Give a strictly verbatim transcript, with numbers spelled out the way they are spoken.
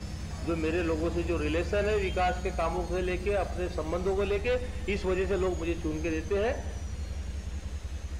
जो मेरे लोगों से जो रिलेशन है विकास के कामों को लेके, अपने संबंधों को लेके, इस वजह से लोग मुझे चुन के देते हैं।